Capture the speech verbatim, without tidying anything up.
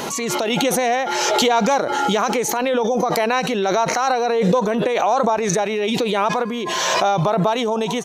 इस तरीके से है कि अगर यहाँ के स्थानीय लोगों का कहना है कि लगातार अगर एक दो घंटे और बारिश जारी रही तो यहाँ पर भी बर्फबारी होने की